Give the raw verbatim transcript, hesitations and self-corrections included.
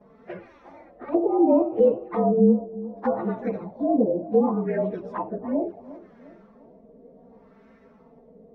I found this is, um, oh, I'm not sure how cute it is. They have a really good chocolate mousse.